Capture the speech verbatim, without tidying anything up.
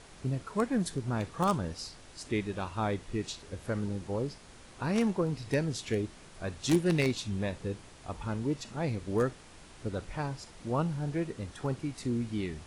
"In accordance with my promise," stated a high-pitched, effeminate voice, "I am going to demonstrate a juvenation method upon which I have worked for the past one hundred twenty-two years.